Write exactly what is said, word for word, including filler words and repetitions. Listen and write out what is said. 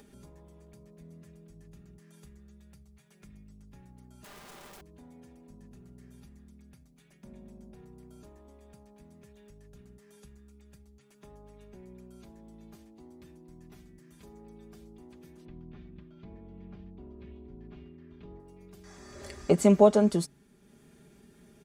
It's important to